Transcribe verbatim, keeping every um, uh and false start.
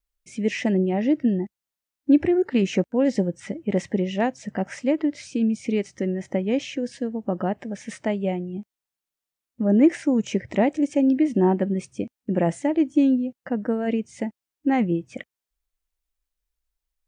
Совершенно неожиданно не привыкли еще пользоваться и распоряжаться как следует всеми средствами настоящего своего богатого состояния. В иных случаях тратились они без надобности и бросали деньги, как говорится, на ветер.